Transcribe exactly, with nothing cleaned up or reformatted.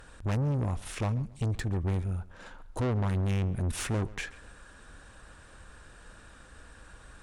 When you are flung into the river, call my name and float.